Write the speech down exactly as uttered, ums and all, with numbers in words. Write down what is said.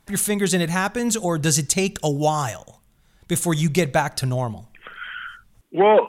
your fingers and it happens, or does it take a while before you get back to normal? Well,